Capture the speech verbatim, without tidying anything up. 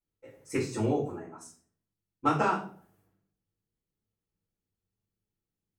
セッションを行います。また、